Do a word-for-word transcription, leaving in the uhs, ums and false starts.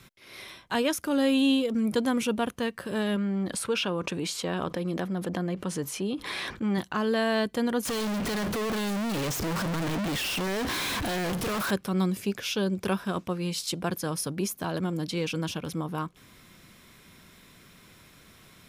A ja z kolei dodam, że Bartek um, słyszał oczywiście o tej niedawno wydanej pozycji, ale ten rodzaj literatury nie jest mu chyba najbliższy. E, trochę to non-fiction, trochę opowieść bardzo osobista, ale mam nadzieję, że nasza rozmowa